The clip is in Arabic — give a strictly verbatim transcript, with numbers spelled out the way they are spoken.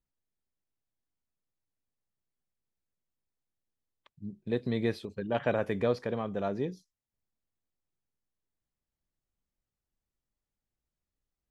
ليت مي جيس، وفي الاخر هتتجوز كريم عبد العزيز.